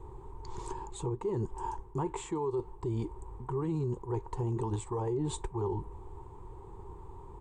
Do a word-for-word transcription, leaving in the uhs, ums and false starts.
So again, make sure that the green rectangle is raised. We'll